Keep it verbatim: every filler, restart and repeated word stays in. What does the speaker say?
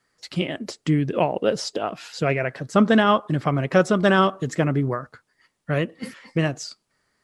can't do all this stuff. So I got to cut something out. And if I'm going to cut something out, it's going to be work. Right. I mean, that's,